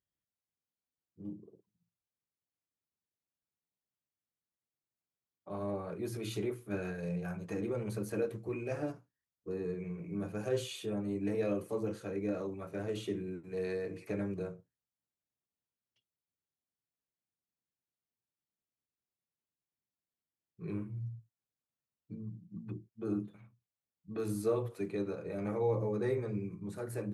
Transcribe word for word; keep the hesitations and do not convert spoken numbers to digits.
اه، يوسف الشريف آه، يعني تقريبا مسلسلاته كلها آه، ما فيهاش يعني اللي هي الألفاظ الخارجة، أو ما فيهاش ال- الكلام ده. مم. ب- ب- بالظبط كده، يعني هو هو دايما مسلسل